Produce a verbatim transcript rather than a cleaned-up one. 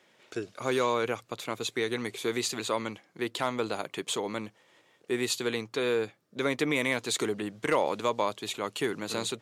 har jag rappat framför spegeln mycket, så jag visste väl så, men vi kan väl det här typ så, men vi visste väl inte, det var inte meningen att det skulle bli bra, det var bara att vi skulle ha kul, men sen mm. så